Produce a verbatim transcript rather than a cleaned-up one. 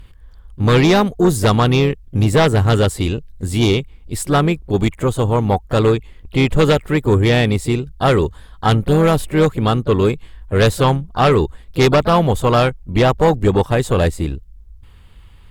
মৰিয়াম-উজ-জামানীৰ নিজা জাহাজ আছিল যিয়ে ইছলামিক পবিত্ৰ চহৰ মক্কালৈ তীৰ্থযাত্ৰী কঢ়িয়াই আনিছিল আৰু আন্তঃৰাষ্ট্ৰীয় সীমান্তলৈ ৰেচম আৰু কেইবাটাও মছলাৰ ব্যাপক ব্যৱসায় চলাইছিল।